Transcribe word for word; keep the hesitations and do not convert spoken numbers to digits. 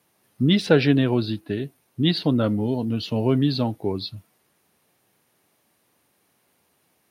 Ni sa générosité, ni son amour ne sont remis en cause.